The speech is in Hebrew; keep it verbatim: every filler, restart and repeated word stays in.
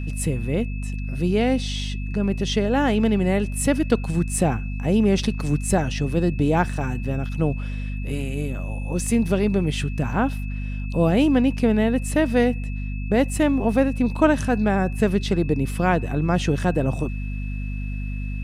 צוות, ויש גם את השאלה, האם אני מנהל צוות או קבוצה? האם יש לי קבוצה שעובדת ביחד, ואנחנו אה, עושים דברים במשותף, או האם אני כמנהלת צוות, בעצם עובדת עם כל אחד מהצוות שלי בנפרד, על משהו אחד, על החוב.